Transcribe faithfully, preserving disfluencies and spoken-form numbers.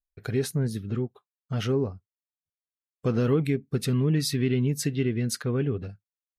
окрестность вдруг ожила. По дороге потянулись вереницы деревенского люда.